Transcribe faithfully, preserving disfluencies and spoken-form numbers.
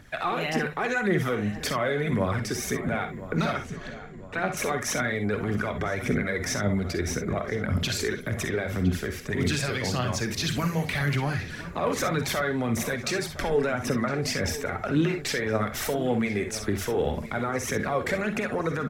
I, yeah. I don't even try anymore. I just think that no, that's like saying that we've got bacon and egg sandwiches at like you know just at eleven fifteen. We're just having science. Say, just one more carriage away. I was on a train once. They just pulled out of Manchester, literally like four minutes before, and I said, "Oh, can I get one of the